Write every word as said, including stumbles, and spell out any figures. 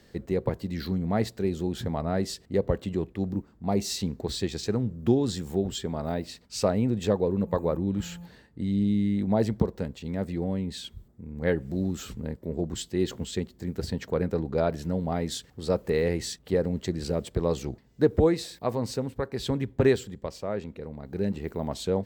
Vai ter a partir de junho mais três voos semanais e a partir de outubro mais cinco, ou seja, serão doze voos semanais saindo de Jaguaruna para Guarulhos e o mais importante, em aviões, um Airbus, né, com robustez, com cento e trinta, cento e quarenta lugares, não mais os A T Rs que eram utilizados pela Azul. Depois, avançamos para a questão de preço de passagem, que era uma grande reclamação.